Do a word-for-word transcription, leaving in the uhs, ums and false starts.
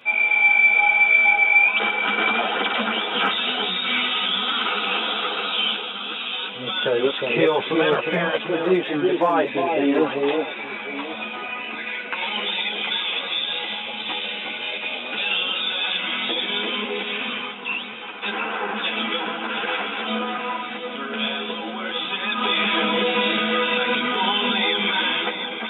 Okay, let's kill some interference reducing devices here.